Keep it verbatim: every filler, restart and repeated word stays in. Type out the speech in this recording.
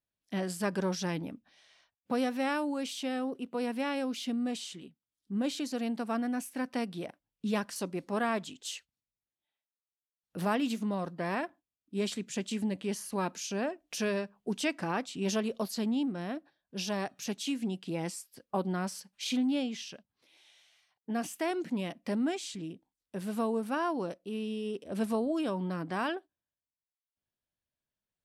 z zagrożeniem. Pojawiały się i pojawiają się myśli, myśli zorientowane na strategię, jak sobie poradzić. Walić w mordę, jeśli przeciwnik jest słabszy, czy uciekać, jeżeli ocenimy, że przeciwnik jest od nas silniejszy. Następnie te myśli wywoływały i wywołują nadal